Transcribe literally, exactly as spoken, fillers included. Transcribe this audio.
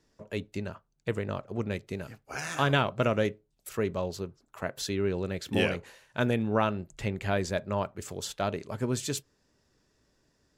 eat dinner every night. I wouldn't eat dinner. Yeah, wow. I know, but I'd eat three bowls of crap cereal the next morning yeah. and then run ten Ks at night before study. Like it was just